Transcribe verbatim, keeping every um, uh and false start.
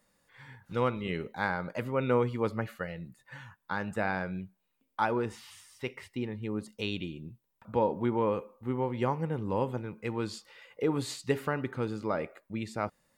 No one knew. Um, everyone knew he was my friend, and um, I was sixteen and he was eighteen. But we were we were young and in love, and it was it was different because it's like we used to have